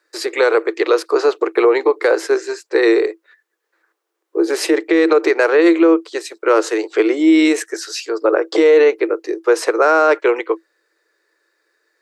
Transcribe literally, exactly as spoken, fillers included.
ciclo de repetir las cosas, porque lo único que hace es este, pues decir que no tiene arreglo, que siempre va a ser infeliz, que sus hijos no la quieren, que no tiene, puede hacer nada, que lo único